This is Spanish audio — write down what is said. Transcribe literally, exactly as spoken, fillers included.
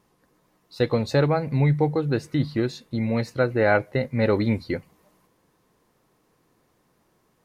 Se conservan muy pocos vestigios y muestras de arte merovingio.